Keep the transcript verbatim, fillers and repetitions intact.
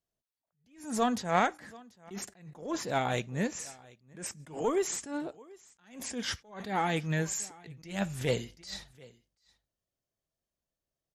Diesen Sonntag ist ein Großereignis, das größte Einzelsportereignis der Welt.